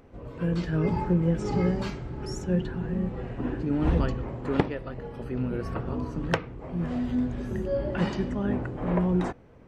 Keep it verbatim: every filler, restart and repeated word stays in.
Burnt out from yesterday. I'm so tired. Do you want to like, do you want to get like a coffee and we'll go to Starbucks or something? Yeah. I did like one